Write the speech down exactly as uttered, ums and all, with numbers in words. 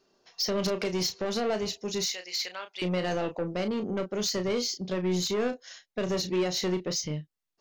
Segons el que disposa la disposició addicional primera del conveni, no procedeix revisió per desviació d'I P C.